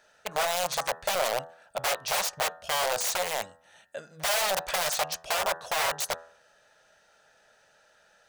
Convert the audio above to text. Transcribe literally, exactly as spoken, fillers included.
It reads with appeal about just what Paul is saying. There in the passage, Paul records the